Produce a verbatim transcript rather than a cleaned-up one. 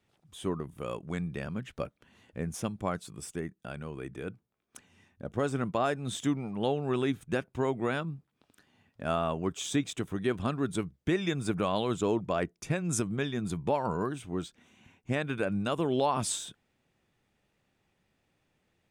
sort of uh, wind damage, but in some parts of the state, I know they did. Uh, President Biden's student loan relief debt program, uh, which seeks to forgive hundreds of billions of dollars owed by tens of millions of borrowers, was handed another loss